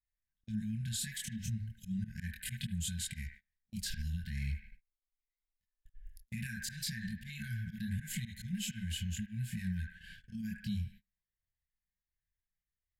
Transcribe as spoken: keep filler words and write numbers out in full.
og lånte seks tusind kroner af et kviklånselskab i tredive dage. En af tiltalte Peter var den høflige kundeservice hos lånefirmaet, og at de